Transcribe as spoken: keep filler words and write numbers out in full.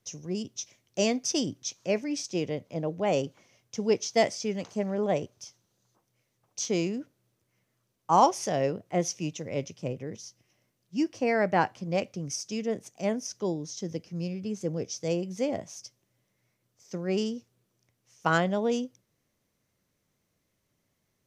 to reach and teach every student in a way to which that student can relate. Two, also, as future educators, you care about connecting students and schools to the communities in which they exist. Three, finally,